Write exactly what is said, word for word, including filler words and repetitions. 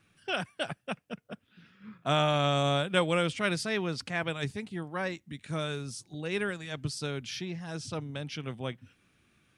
uh, no, what I was trying to say was, Cabin, I think you're right, because later in the episode, she has some mention of like,